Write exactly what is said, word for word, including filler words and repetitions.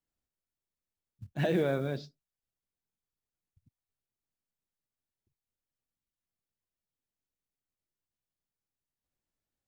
ايوه يا باشا.